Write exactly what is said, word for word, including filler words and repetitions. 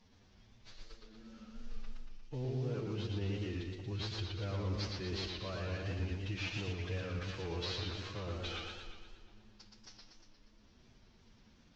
All that was needed was to balance this by adding additional downforce in front.